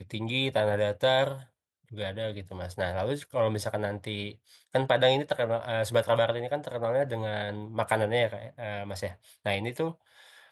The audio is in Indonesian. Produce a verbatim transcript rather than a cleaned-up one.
tinggi, tanah datar, juga ada gitu, Mas. Nah, lalu kalau misalkan nanti kan Padang ini terkenal eee, Sumatera Barat ini kan terkenalnya dengan makanannya ya, Kak, ya, eee, Mas, ya. Nah, ini tuh